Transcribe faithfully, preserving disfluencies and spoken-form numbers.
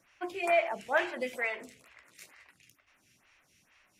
kit, a bunch of different